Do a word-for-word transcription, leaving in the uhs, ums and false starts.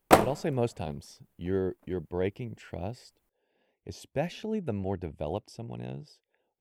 but I'll say most times you're you're breaking trust, especially the more developed someone is,